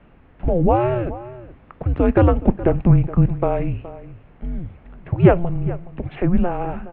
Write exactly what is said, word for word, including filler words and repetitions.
ผมว่าคุณจอยกำลังกดดันตัวเองเกินไปทุกอย่างมันต้องใช้เวลา